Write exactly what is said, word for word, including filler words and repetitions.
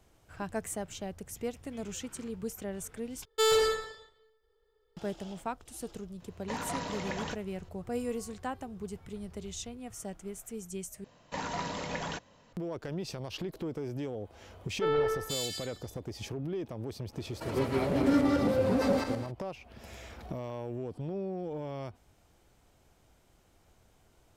Ха. Как сообщают эксперты, нарушителей быстро раскрылись. По этому факту сотрудники полиции провели проверку. По ее результатам будет принято решение в соответствии с действующим. Была комиссия, нашли, кто это сделал. Ущерб у нас составил порядка ста тысяч рублей, там восемьдесят тысяч монтаж. Вот, ну.